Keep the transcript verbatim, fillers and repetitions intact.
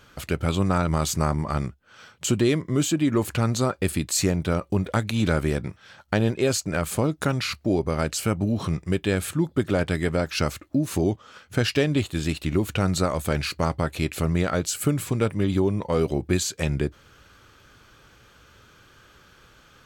der Personalmaßnahmen an. Zudem müsse die Lufthansa effizienter und agiler werden. Einen ersten Erfolg kann Spohr bereits verbuchen. Mit der Flugbegleitergewerkschaft U F O verständigte sich die Lufthansa auf ein Sparpaket von mehr als fünfhundert Millionen Euro bis Ende